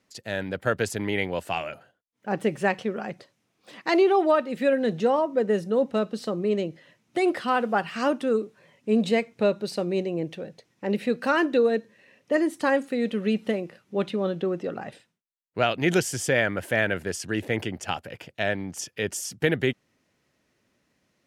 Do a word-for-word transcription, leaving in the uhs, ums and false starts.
and the purpose and meaning will follow. That's exactly right. And you know what? If you're in a job where there's no purpose or meaning, think hard about how to inject purpose or meaning into it. And if you can't do it, then it's time for you to rethink what you want to do with your life. Well, needless to say, I'm a fan of this rethinking topic, and it's been a big